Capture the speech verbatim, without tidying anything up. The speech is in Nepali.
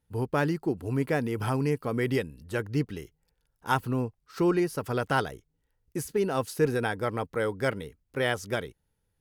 भोपालीको भूमिका निभाउने कमेडियन जगदीपले आफ्नो सोले सफलतालाई स्पिन अफ सिर्जना गर्न प्रयोग गर्ने प्रयास गरे।